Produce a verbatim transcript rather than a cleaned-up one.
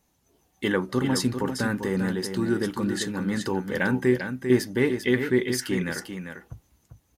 El autor más importante en el estudio del condicionamiento operante es B F Skinner.